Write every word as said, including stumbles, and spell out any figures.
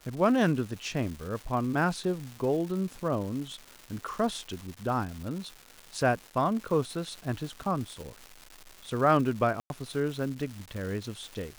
At one end of the chamber, upon massive golden thrones encrusted with diamonds, sat Foncosus and his consort, surrounded by officers and dignitaries of state.